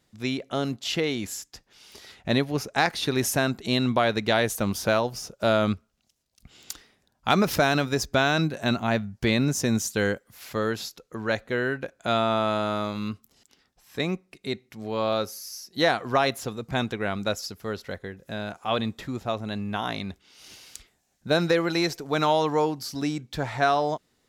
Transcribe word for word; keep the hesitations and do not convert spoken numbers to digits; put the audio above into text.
The Unchaste. And it was actually sent in by the guys themselves. Um, I'm a fan of this band, and I've been since their first record. Um, I think it was, yeah, Rites of the Pentagram. That's the first record, uh, out in two thousand nine. Then they released When All Roads Lead to Hell.